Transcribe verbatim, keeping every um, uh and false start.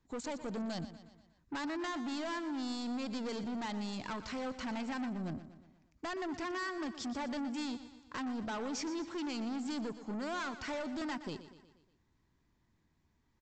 गसायख'दोंमोन मानोना बियो आंनि मेडिकेल बीमानि आवथायाव थानाय जानांगौमोन। दा नोंथाङा आंनो खिन्थादों दि आंनि बावैसोनि फैनायनि जेबोखौनो आवथायाव दोनाखै।